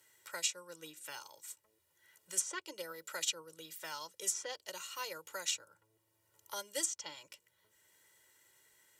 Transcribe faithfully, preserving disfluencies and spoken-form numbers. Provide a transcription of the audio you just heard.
pressure relief valve. The secondary pressure relief valve is set at a higher pressure. On this tank,